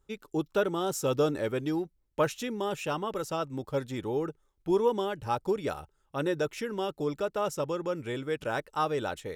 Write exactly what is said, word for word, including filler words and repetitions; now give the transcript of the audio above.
ઉત્તરમાં southern avenue, પશ્ચિમમાં Shyamaprasad Mukherjee road, પૂર્વમાં ઢાકુરિયા અને દક્ષિણમાં કોલકાતા સબઅર્બન રેલવે ટ્રેક આવેલા છે.